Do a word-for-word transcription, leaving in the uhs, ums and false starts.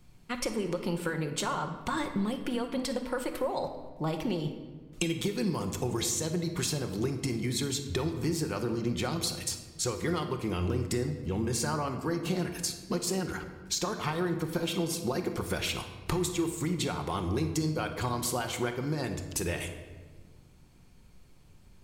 Actively looking for a new job, but might be open to the perfect role, like me. In a given month, over seventy percent of LinkedIn users don't visit other leading job sites. So if you're not looking on LinkedIn, you'll miss out on great candidates like Sandra. Start hiring professionals like a professional. Post your free job on linkedin dot com slash recommend today.